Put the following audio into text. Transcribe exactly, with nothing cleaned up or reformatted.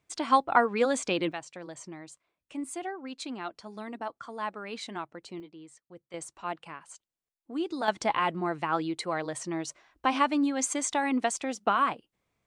To help our real estate investor listeners, consider reaching out to learn about collaboration opportunities with this podcast. We'd love to add more value to our listeners by having you assist our investors buy.